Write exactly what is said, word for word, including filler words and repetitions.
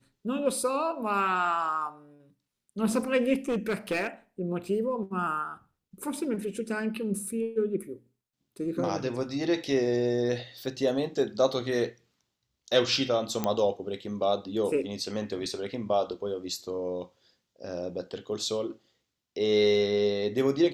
Non lo so, ma mm, non saprei dirti il perché, il motivo, ma forse mi è piaciuta anche un filo di più, ti dico la Ma devo verità. dire che effettivamente, dato che è uscita insomma dopo Breaking Bad, io Sì, inizialmente ho visto Breaking Bad, poi ho visto eh, Better Call Saul, e devo dire